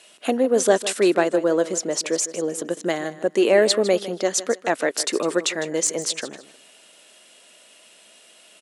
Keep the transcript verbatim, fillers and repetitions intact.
Henry was left free by the will of his mistress, Elizabeth Mann, but the heirs were making desperate efforts to overturn this instrument.